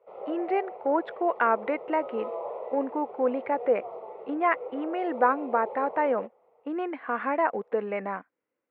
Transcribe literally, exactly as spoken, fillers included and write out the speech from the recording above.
ᱤᱧᱨᱮᱱ ᱠᱳᱪ ᱠᱚ ᱟᱯᱰᱮᱴ ᱞᱟᱹᱜᱤᱫ ᱩᱱᱠᱩ ᱠᱩᱞᱤ ᱠᱟᱛᱮ ᱤᱧᱟᱹᱜ ᱤᱢᱮᱞ ᱵᱟᱝ ᱵᱟᱛᱟᱣ ᱛᱟᱭᱚᱢ ᱤᱧᱤᱧ ᱦᱟᱦᱟᱲᱟᱜ ᱩᱛᱟᱹᱨ ᱞᱮᱱᱟ ᱾